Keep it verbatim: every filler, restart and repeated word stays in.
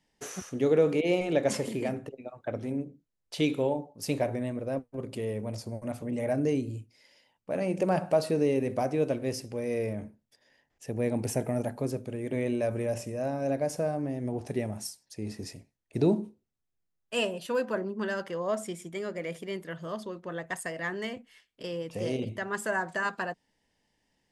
Yo creo que la casa es gigante, con un jardín chico, sin jardín en verdad, porque bueno, somos una familia grande y bueno, y el tema de espacio de, de patio tal vez se puede, se puede compensar con otras cosas, pero yo creo que la privacidad de la casa me, me gustaría más. Sí, sí, sí. ¿Y tú? Eh, yo voy por el mismo lado que vos y si tengo que elegir entre los dos, voy por la casa grande. Eh, te- está Sí. más adaptada para